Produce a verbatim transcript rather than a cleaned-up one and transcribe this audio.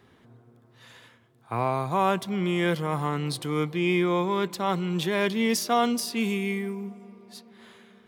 Admirans dubio tangeris ansius,